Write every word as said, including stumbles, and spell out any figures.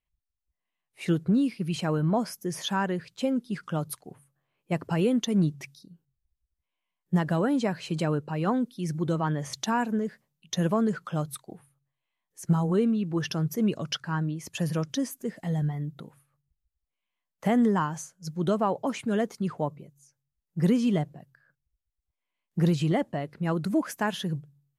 Wśród nich wisiały mosty z szarych, cienkich klocków, jak pajęcze nitki. Na gałęziach siedziały pająki zbudowane z czarnych i czerwonych klocków, z małymi, błyszczącymi oczkami z przezroczystych elementów. Ten las zbudował ośmioletni chłopiec, Gryzilepek. Gryzilepek miał dwóch starszych